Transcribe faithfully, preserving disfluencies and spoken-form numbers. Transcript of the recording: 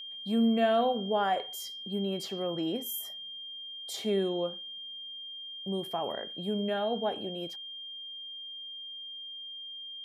You know what you need to release to move forward. You know what you need to